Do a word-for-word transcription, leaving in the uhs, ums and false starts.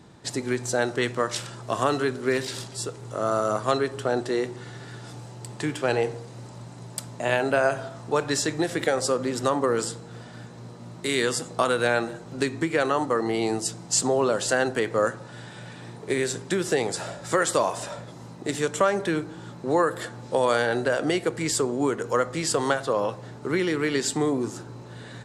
sixty grit sandpaper, one hundred grit, uh, one hundred twenty, two twenty. And uh, what the significance of these numbers is, other than the bigger number means smaller sandpaper, is two things. First off, if you're trying to work or and uh, make a piece of wood or a piece of metal really really smooth,